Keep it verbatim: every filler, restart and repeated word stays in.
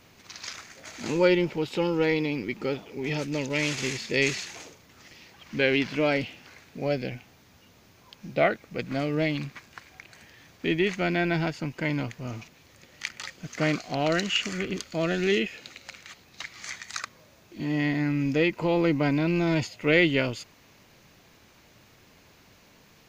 I'm waiting for some raining because we have no rain these days. It's very dry weather. Dark but no rain. See, this banana has some kind of uh, a kind of orange orange leaf, and they call it banana estrellas.